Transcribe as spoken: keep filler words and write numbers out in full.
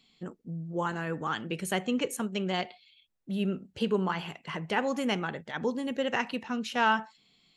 one oh one, because I think it's something that you people might have dabbled in. They might have dabbled in a bit of acupuncture.